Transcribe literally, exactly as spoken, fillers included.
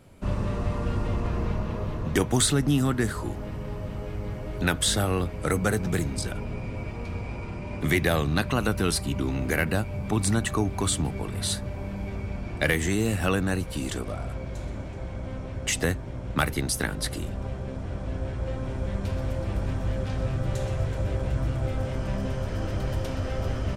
Do posledního dechu napsal Robert Brindza. Vydal nakladatelský dům Grada pod značkou Kosmopolis. Režie Helena Rytířová. Čte Martin Stránský.